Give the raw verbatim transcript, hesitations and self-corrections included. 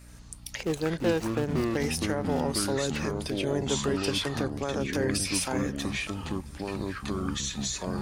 His interest in space travel also led him to join the British Interplanetary Society.